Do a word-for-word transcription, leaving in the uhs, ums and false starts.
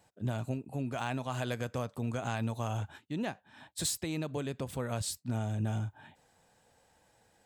na kung kung gaano kahalaga to at kung gaano ka, yun nga, sustainable ito for us na na